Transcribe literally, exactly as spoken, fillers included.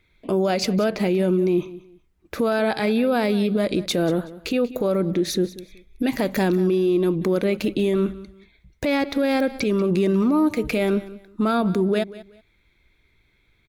Owac bota yom ni, twara ayua yiba I coro ki ukworo ducu me kakam mino bute ki in. Pe atwero timo gin mo keken ma obi wek